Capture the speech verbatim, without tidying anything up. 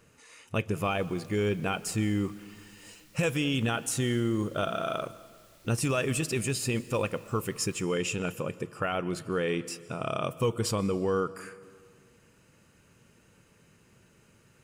Like the vibe was good, not too heavy, not too uh, not too light. It was just it just seemed felt like a perfect situation. I felt like the crowd was great. Uh, focus on the work.